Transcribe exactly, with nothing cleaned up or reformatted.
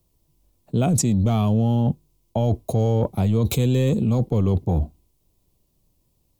láti gba àwọn ọkọ̀ ayọ́kẹ́lẹ́ lọ́pọ̀lọpọ̀.